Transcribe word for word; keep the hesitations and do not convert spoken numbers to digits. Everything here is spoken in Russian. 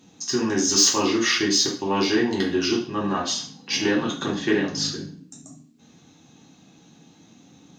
Ответственность за сложившееся положение лежит на нас, членах Конференции.